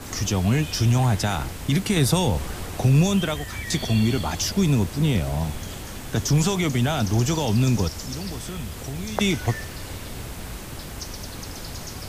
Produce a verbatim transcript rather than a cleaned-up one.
규정을 준용하자. 이렇게 해서 공무원들하고 같이 공위를 맞추고 있는 것뿐이에요. 그러니까 중소기업이나 노조가 없는 곳, 이런 곳은 공휴일이